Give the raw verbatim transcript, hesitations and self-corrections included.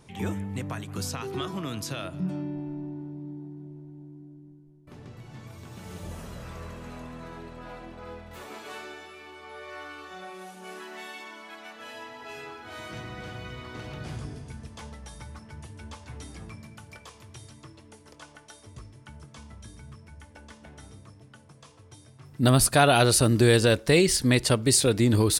यो नेपालीको साथमा हुनुहुन्छ। नमस्कार, आज सन् दुई हजार तेइस मे छब्बीस र दिन हो